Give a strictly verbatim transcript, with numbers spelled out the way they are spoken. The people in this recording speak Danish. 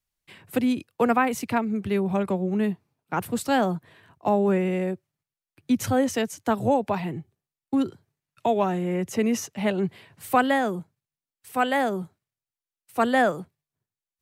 Fordi undervejs i kampen blev Holger Rune ret frustreret, og øh, i tredje sæt, der råber han ud over øh, tennishallen, forlad, forlad, forlad.